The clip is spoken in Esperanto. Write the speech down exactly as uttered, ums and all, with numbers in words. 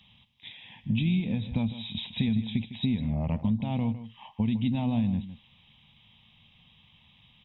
Ĝi estas sciencfikcia rakontaro originala en